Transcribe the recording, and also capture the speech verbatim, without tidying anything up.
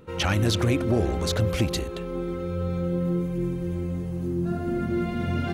China's Great Wall was completed.